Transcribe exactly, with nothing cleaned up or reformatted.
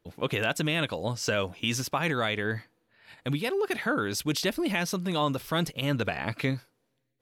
okay, that's a manacle. So he's a Spider Rider. And we got to look at hers, which definitely has something on the front and the back.